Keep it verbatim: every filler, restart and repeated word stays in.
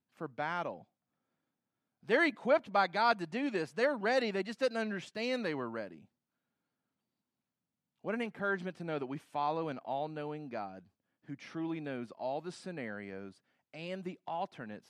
for battle. They're equipped by God to do this. They're ready. They just didn't understand they were ready. What an encouragement to know that we follow an all-knowing God who truly knows all the scenarios and the alternates